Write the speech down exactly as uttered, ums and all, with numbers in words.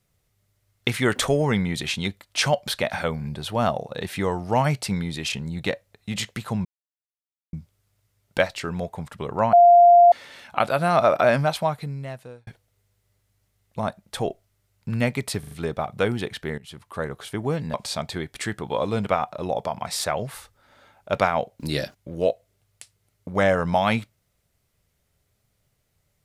If you're a touring musician, your chops get honed as well. If you're a writing musician, you get you just become better and more comfortable at writing. I don't know, and that's why I can never like talk negatively about those experiences of Cradle, because they weren't, not to sound too hypocritical, but I learned about a lot about myself, about yeah what, where am I